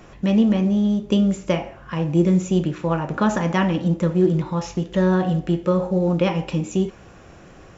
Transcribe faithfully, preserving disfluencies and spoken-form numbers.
many many things that I didn't see before lah, because I done an interview in hospital, in people home, then I can see